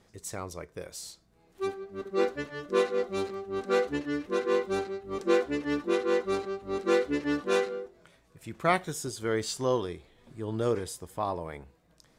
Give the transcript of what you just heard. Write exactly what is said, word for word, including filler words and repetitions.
it sounds like this. If you practice this very slowly, you'll notice the following.